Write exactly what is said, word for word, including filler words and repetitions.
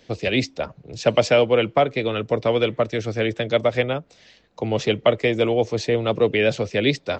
socialista. Se ha paseado por el parque con el portavoz del Partido Socialista en Cartagena como si el parque, desde luego, fuese una propiedad socialista.